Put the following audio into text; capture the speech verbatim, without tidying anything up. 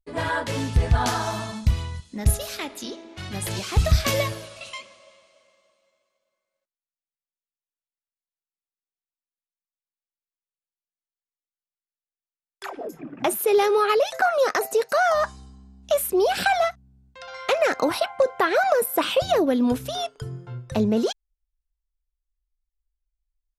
نصيحتي نصيحة حلا. السلام عليكم يا أصدقاء، اسمي حلا. أنا أحب الطعام الصحي والمفيد المليء